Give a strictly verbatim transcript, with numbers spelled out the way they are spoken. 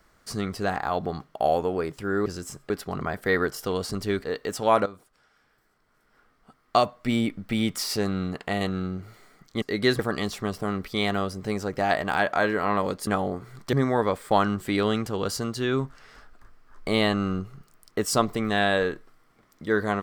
listening to that album all the way through because it's it's one of my favorites to listen to. It's a lot of upbeat beats and and it gives different instruments thrown in pianos and things like that, and I I don't know, it's you know definitely more of a fun feeling to listen to, and it's something that you're kind of